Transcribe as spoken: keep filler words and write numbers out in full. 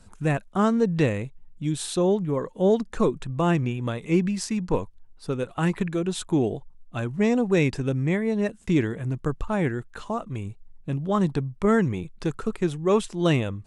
that on the day you sold your old coat to buy me my A B C book so that I could go to school, I ran away to the Marionette Theater and the proprietor caught me and wanted to burn me to cook his roast lamb.